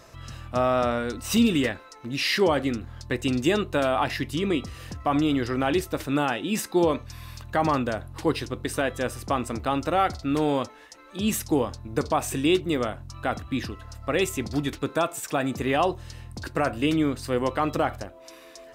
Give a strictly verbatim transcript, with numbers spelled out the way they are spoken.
Севилья. Еще один претендент, ощутимый, по мнению журналистов, на Иско. Команда хочет подписать с испанцем контракт, но Иско до последнего, как пишут в прессе, будет пытаться склонить Реал к продлению своего контракта.